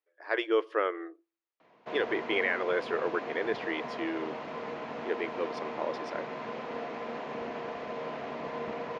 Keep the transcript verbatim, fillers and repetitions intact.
how do you go from, you know, be, being an analyst or, or working in industry to, you know, being focused on the policy side?